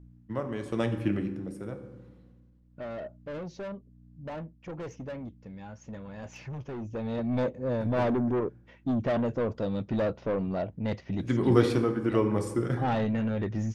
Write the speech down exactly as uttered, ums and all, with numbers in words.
Var mı? En son hangi filme gittin mesela? Ee, en son ben çok eskiden gittim ya sinemaya, sinemada izlemeye. Me- e, malum bu internet ortamı, platformlar, Değil Netflix mi? gibi. Ulaşılabilir olması. Aynen öyle. Biz